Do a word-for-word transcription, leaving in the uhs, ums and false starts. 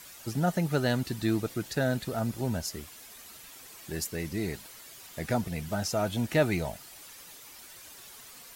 There was nothing for them to do but return to Amdrumacy. This they did, accompanied by Sergeant Quevillon.